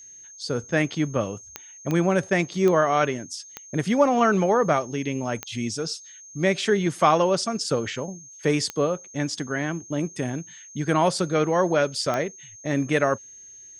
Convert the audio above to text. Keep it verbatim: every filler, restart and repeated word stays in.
So thank you both. And we want to thank you, our audience. And if you want to learn more about leading like Jesus, make sure you follow us on social, Facebook, Instagram, LinkedIn. You can also go to our website and get our